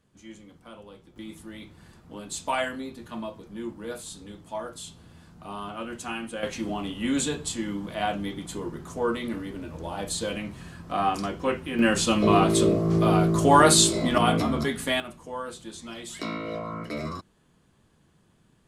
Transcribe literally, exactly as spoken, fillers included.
Using a pedal like the B three will inspire me to come up with new riffs and new parts. Uh, other times I actually want to use it to add maybe to a recording or even in a live setting. Um, I put in there some, uh, some uh, chorus. You know, I'm, I'm a big fan of chorus, just nice.